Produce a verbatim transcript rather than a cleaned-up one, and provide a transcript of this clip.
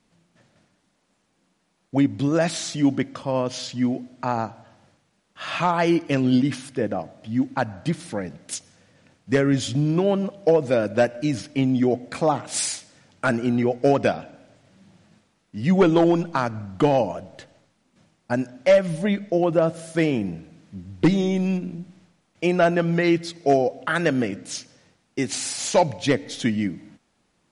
We bless you because you are high and lifted up. You are different. There is none other that is in your class and in your order. You alone are God, and every other thing, being inanimate or animate, is subject to you.